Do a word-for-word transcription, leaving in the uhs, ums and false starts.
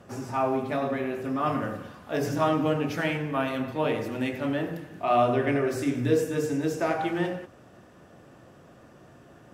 This is how we calibrated a thermometer. This is how I'm going to train my employees. When they come in, uh, they're going to receive this, this, and this document.